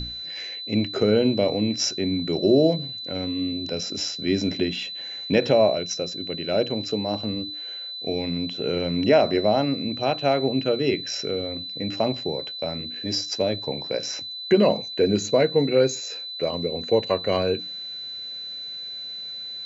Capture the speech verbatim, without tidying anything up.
in Köln bei uns im Büro. Ähm, das ist wesentlich netter, als das über die Leitung zu machen. Und ähm, ja, wir waren ein paar Tage unterwegs äh, in Frankfurt beim N I S zwei Kongress. Genau, der N I S zwei Kongress, da haben wir auch einen Vortrag gehalten.